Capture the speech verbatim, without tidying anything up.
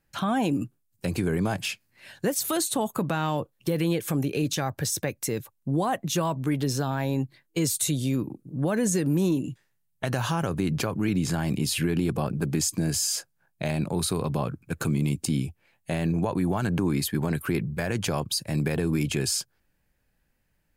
time. Thank you very much. Let's first talk about getting it from the H R perspective. What job redesign is to you? What does it mean? At the heart of it, job redesign is really about the business and also about the community. And what we want to do is we want to create better jobs and better wages.